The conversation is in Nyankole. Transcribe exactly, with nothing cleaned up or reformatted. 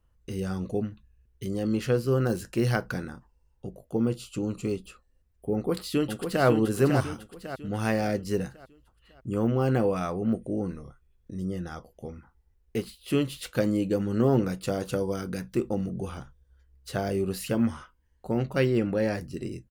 eya nkomo. Enyamaishwa zoona zikehakana okukoma ekicuncu ekyo. Kwonka ekicuncu kukyaburize muha, muha yagira nyowe omwana waawe omukundwa ninye nakukoma. Ekicuncu kikanyiga munonga kyacwa rwagati omu guha kyayurusya muha, kwonka ye embwa yagira eti